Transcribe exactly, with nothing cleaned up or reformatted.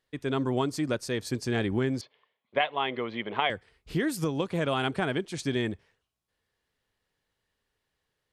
the number one seed. Let's say if Cincinnati wins, that line goes even higher. Here's the look-ahead line I'm kind of interested in.